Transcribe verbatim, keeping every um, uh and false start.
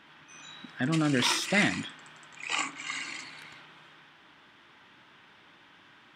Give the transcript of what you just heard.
I don't understand.